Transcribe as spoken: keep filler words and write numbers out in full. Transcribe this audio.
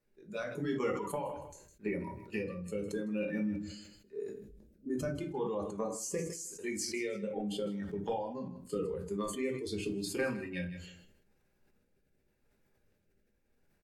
där kommer vi börja på kvalet redan, redan för att jag menar, en, med tanke på då att det var sex registrerade omkörningar på banan förra året, det var fler positionsförändringar.